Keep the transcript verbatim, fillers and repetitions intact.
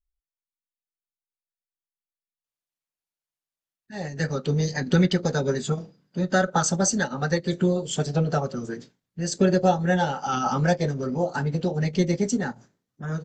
হ্যাঁ দেখো, তুমি একদমই ঠিক কথা বলেছো। কিন্তু তার পাশাপাশি না আমাদেরকে একটু সচেতনতা হতে হবে। বিশেষ করে দেখো আমরা না আহ, আমরা কেন বলবো, আমি কিন্তু অনেককেই দেখেছি না, মানে